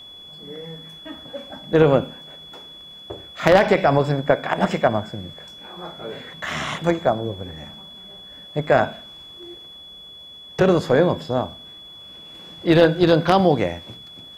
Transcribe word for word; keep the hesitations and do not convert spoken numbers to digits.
예. 여러분 하얗게 까먹습니까? 까맣게 까먹습니까? 까맣게 까먹어버려요. 그러니까 들어도 소용없어. 이런 이런 감옥에